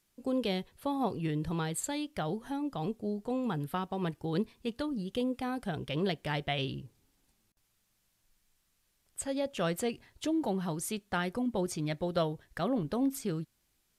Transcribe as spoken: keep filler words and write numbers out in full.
觀嘅科學園同埋西九香港故宮文化博物館亦都已經加強警力戒備。七一在即，中共喉舌大公報前日報道，九龍東朝